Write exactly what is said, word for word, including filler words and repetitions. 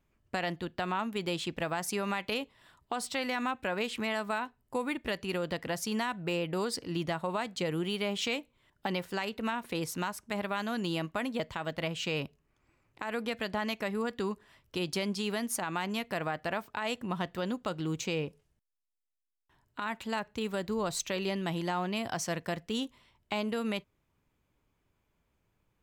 પરંતુ તમામ વિદેશી પ્રવાસીઓ માટે ઓસ્ટ્રેલિયામાં પ્રવેશ મેળવવા કોવિડ પ્રતિરોધક રસીના બે ડોઝ લીધા હોવા જરૂરી રહેશે અને ફ્લાઇટમાં ફેસ માસ્ક પહેરવાનો નિયમ પણ યથાવત રહેશે. આરોગ્ય પ્રધાને કહ્યું હતું કે જનજીવન સામાન્ય કરવા તરફ આ એક મહત્વનું પગલું છે. આઠ લાખથી વધુ ઓસ્ટ્રેલિયન મહિલાઓને અસર કરતી એન્ડોમેટ